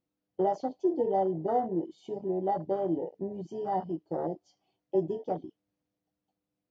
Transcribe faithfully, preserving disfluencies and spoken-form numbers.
La sortie de l'album sur le label Musea Records est décalée.